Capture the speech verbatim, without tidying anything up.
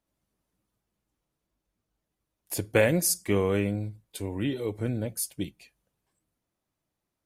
The bank's going to reopen next week.